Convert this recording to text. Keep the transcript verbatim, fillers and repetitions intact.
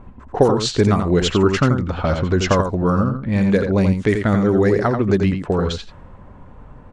of course, did not wish to return to the hut of their charcoal burner, and at length they found their way out of the deep forest.